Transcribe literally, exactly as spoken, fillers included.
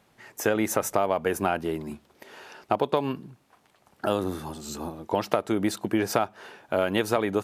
celý sa stáva beznádejný. A potom konštatujú biskupy, že sa nevzali do